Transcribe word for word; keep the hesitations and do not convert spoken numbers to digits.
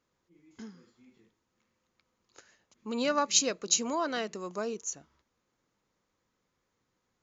мне вообще почему она этого боится